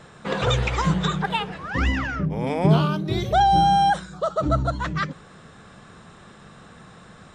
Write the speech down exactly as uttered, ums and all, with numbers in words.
Okay. Oh. Nani?